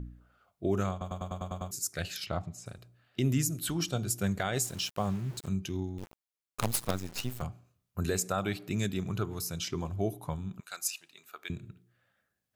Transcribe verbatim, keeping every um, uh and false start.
oder es ist gleich Schlafenszeit. In diesem Zustand ist dein Geist entspannt und du kommst quasi tiefer und lässt dadurch Dinge, die im Unterbewusstsein schlummern, hochkommen und kannst dich mit ihnen verbinden.